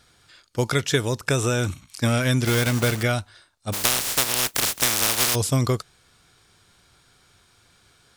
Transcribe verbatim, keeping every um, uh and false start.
Pokračuje v odkaze Andrew Ehrenberga a zavolal som ko...